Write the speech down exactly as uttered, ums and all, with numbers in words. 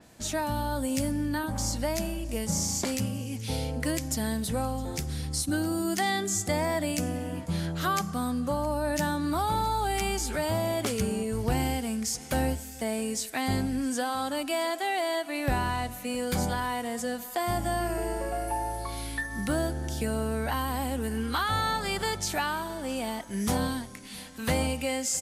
Charlie in Knox Vegas, see good times roll smooth and steady. Hop on board, I'm always ready. Weddings, birthdays, friends all together. Every ride feels light as a feather. Book your ride with Molly the trolley at Knox Vegas.